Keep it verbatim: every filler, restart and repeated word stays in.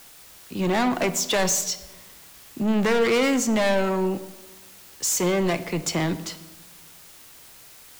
You know, it's just, there is no sin that could tempt.